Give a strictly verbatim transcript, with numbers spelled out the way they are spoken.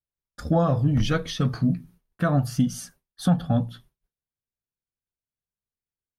trois rue Jacques Chaput, quarante-six, cent trente,